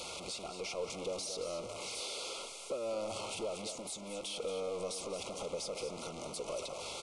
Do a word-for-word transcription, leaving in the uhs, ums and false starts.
ein bisschen angeschaut, wie das, äh, äh, ja, wie es funktioniert, äh, was vielleicht noch verbessert werden kann und so weiter.